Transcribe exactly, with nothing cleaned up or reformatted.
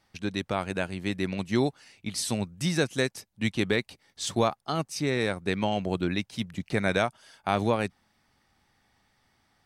de départ et d'arrivée des mondiaux. Ils sont dix athlètes du Québec, soit un tiers des membres de l'équipe du Canada à avoir été